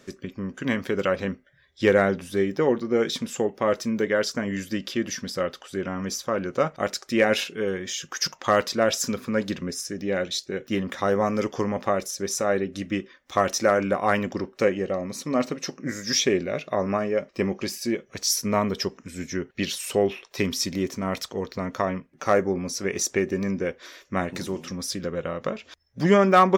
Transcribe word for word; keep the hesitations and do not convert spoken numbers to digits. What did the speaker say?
etmek mümkün. Hem federal hem yerel düzeyde. Orada da şimdi Sol Parti'nin de gerçekten yüzde ikiye düşmesi artık Kuzey Ren-Vestfalya'da. Artık diğer e, şu küçük partiler sınıfına girmesi, diğer işte diyelim ki Hayvanları Koruma Partisi vesaire gibi partilerle aynı grupta yer alması. Bunlar tabii çok üzücü şeyler. Almanya demokrasi açısından da çok üzücü bir sol temsiliyetin artık ortadan kay- kaybolması ve S P D'nin de merkeze oturmasıyla beraber. Bu yönden